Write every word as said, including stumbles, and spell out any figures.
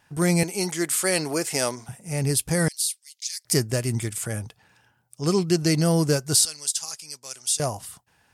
bring an injured friend with him, and his parents rejected that injured friend. Little did they know that the son was talking about himself.